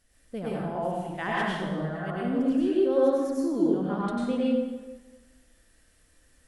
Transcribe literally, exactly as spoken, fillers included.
They are all fashionable now, and only three girls in school know how to make